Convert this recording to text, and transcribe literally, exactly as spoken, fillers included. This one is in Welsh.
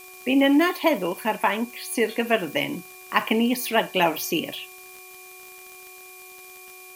Bu'n ynad heddwch ar fainc Sir Gyfyrddin ac yn is-ryglaw'r sir.